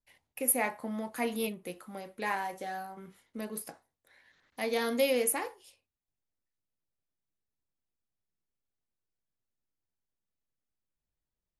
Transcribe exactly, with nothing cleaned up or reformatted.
que sea como caliente, como de playa. mm, Me gusta. Allá donde vives hay.